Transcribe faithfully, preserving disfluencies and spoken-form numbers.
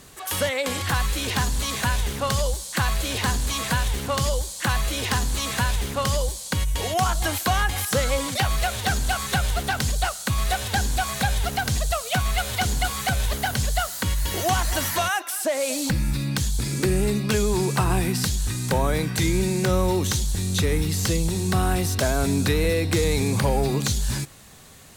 Say hotty hotty hot ho, hotty hotty hot ho, hotty hotty hot ho. What the fuck? Say yup yup yup yup yup yup yup yup yup yup yup yup yup yup yup yup. What the fuck? Say big blue eyes, pointy nose, chasing mice and digging holes.